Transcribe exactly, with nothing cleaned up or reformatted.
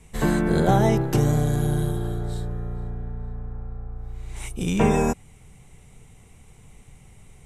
like us. You